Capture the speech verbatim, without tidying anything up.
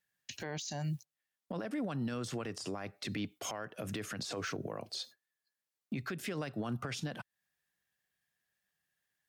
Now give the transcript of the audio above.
person? Well, everyone knows what it's like to be part of different social worlds. You could feel like one person at